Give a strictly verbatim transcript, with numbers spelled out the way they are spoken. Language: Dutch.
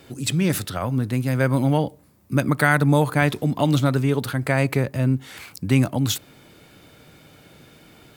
Iets meer vertrouwen. Omdat ik denk, ja, we hebben nog wel met elkaar de mogelijkheid om anders naar de wereld te gaan kijken en dingen anders